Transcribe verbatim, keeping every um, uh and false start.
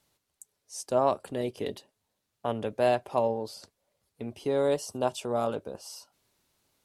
Stark naked, under bare poles, in puris naturalibus.